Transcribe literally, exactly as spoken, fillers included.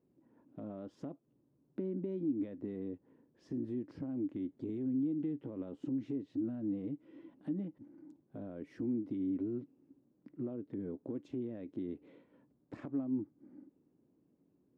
삽 뱀뱀인가데 신지 트럼기 개운인데 돌아 숭셰 지나네 아니 슝디 라르트 고치야기 탑람